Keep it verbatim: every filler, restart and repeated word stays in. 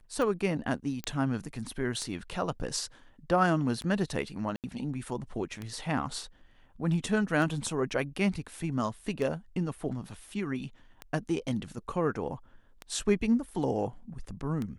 So again, at the time of the conspiracy of Calipus, Dion was meditating one evening before the porch of his house, when he turned round and saw a gigantic female figure, in the form of a fury, at the end of the corridor, sweeping the floor with the broom.